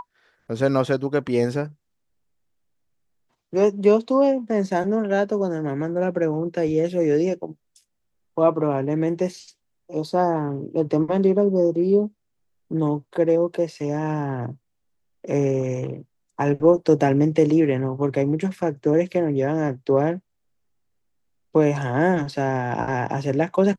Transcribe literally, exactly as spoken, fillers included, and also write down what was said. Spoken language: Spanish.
Entonces no sé tú qué piensas. Yo, yo estuve pensando un rato cuando me mandó la pregunta y eso, yo dije, como, "Joda, probablemente, es- o sea, el tema del libre albedrío no creo que sea eh, algo totalmente libre, ¿no? Porque hay muchos factores que nos llevan a actuar, pues, ah, o sea, a, a hacer las cosas